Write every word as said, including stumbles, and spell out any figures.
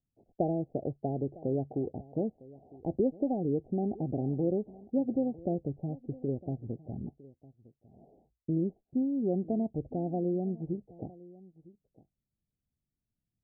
Staral se o stádo stojaků a koz a pěstoval ječmen a brambory, jak bylo v této části světa zvykem. Místní Jentona potkávali jen zřídka.